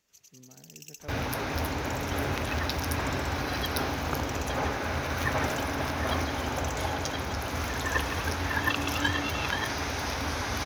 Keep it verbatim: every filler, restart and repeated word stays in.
Mas acaba...